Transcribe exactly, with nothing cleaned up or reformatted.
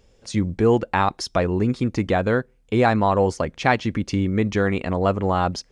lets you build apps by linking together A I models like ChatGPT, Midjourney, and Eleven Labs